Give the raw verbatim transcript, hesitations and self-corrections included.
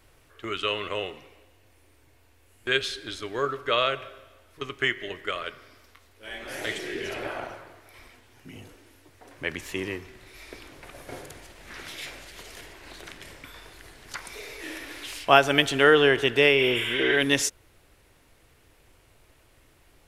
to his own home. This is the word of God for the people of God. Thanks, Thanks be to God. Amen. May be seated. Well, as I mentioned earlier today, we're in this